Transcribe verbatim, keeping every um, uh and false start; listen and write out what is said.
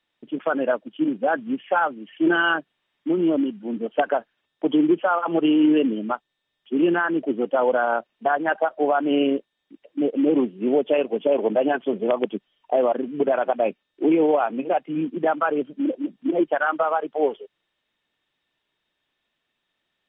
uchifanira kuchizadzisa zvisina munyo mibvunzo. Saka kuti ndisava murimi wenhema, zviri nani kuzotaura ndanyatsa kuva neruzivo chairwo chairwo, ndanyatsoziva kuti aiwa riri kubuda rakadai, uyewo handingati idamba refu, naicharamba varipozve.